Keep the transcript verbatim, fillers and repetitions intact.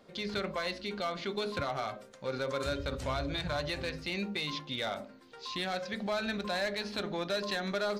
इक्कीस और बाईस की काविशों को सराहा और जबरदस्त अल्फाज में खराज तहसीन पेश किया। शेख आसिफ इकबाल ने बताया कि सरगोदा चैम्बर ऑफ